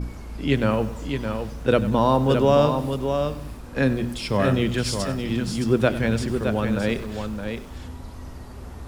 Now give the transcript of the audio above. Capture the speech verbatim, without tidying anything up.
you know, you know, that a mom would love, mom would love, and sure, and you just, sure. and you just, you live that fantasy for one night, for one night.